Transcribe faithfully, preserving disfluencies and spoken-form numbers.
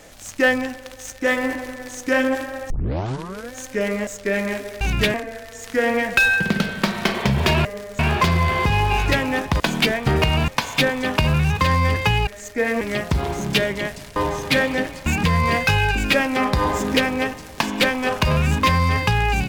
Skeng, skeng, skeng, skeng, skeng, skeng, skeng, skeng, skeng, skeng, skeng, skeng, skeng, skeng, skeng, skeng, skeng, skeng, skeng.